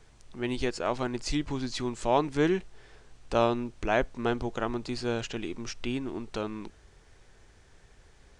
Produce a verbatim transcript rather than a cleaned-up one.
Wenn ich jetzt auf eine Zielposition fahren will, dann bleibt mein Programm an dieser Stelle eben stehen und dann